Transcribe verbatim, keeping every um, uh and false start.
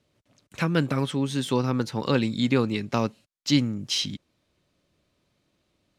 他们当初是说他们从二零一六年到近期